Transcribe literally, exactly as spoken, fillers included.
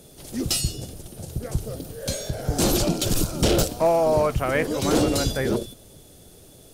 Oh, otra vez, comando noventa y dos.